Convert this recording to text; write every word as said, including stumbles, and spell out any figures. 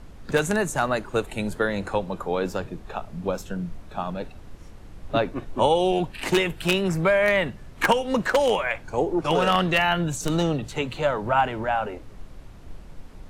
Doesn't it sound like Cliff Kingsbury and Colt McCoy is like a co- Western comic? Like, oh, Cliff Kingsbury and Colt McCoy Colt going on down to the saloon to take care of Roddy Rowdy.